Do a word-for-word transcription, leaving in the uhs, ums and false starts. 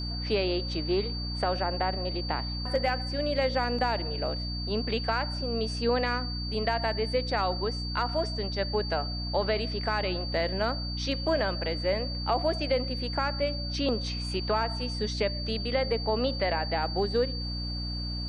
fie ei civili sau jandarmi militari. Față de acțiunile jandarmilor implicați în misiunea din data de zece august, a fost începută o verificare internă și până în prezent au fost identificate cinci situații susceptibile de comiterea de abuzuri